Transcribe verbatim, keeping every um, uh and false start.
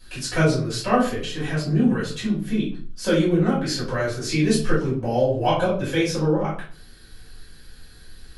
its cousin, the starfish, it has numerous tube feet, so you would not be surprised to see this prickly ball walk up the face of a rock.